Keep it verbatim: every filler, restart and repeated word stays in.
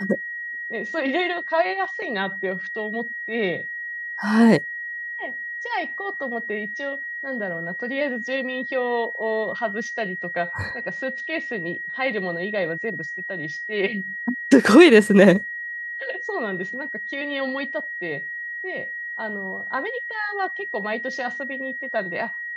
で、そう、いろいろ変えやすいなってふと思って、はい。でじゃあ行こうと思って、一応、なんだろうな、とりあえず住民票を外したりとか、なんかスーツケースに入るもの以外は全部捨てたりして、すごいですね。そうなんです。なんか急に思い立って、で、あの、アメリカは結構毎年遊びに行ってたんで、あ、